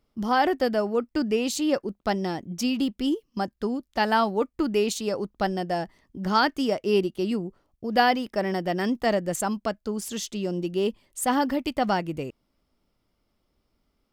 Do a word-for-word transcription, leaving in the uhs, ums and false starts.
ಭಾರತದ ಒಟ್ಟು ದೇಶೀಯ ಉತ್ಪನ್ನ ಜಿಡಿಪಿ ಮತ್ತು ತಲಾ ಒಟ್ಟು ದೇಶೀಯ ಉತ್ಪನ್ನದ ಘಾತಿಯ ಏರಿಕೆಯು ಉದಾರೀಕರಣದ ನಂತರದ ಸಂಪತ್ತು ಸೃಷ್ಟಿಯೊಂದಿಗೆ ಸಹಘಟಿತವಾಗಿದೆ.